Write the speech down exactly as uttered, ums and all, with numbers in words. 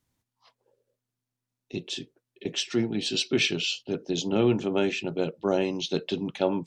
It's extremely suspicious that there's no information about brains that didn't come